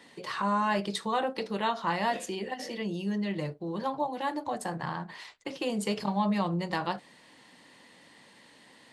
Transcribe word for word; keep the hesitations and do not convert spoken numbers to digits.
다 이렇게 조화롭게 돌아가야지 사실은 이윤을 내고 성공을 하는 거잖아. 특히 이제 경험이 없는 나 같은